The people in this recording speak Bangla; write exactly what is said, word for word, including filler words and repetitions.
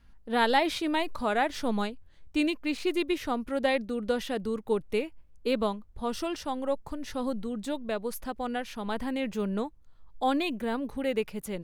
রালায়সীমায় খরার সময় তিনি কৃষিজীবী সম্প্রদায়ের দুর্দশা দূর করতে এবং ফসল সংরক্ষণ সহ দুর্যোগ ব্যবস্থাপনার সমাধানের জন্য অনেক গ্রাম ঘুরে দেখেছেন।